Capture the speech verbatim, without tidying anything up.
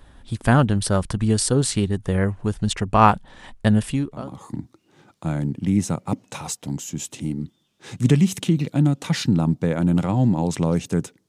He found himself to be associated there with Mister Bott and a few other. Ein Laserabtastungssystem, wie der Lichtkegel einer Taschenlampe einen Raum ausleuchtet.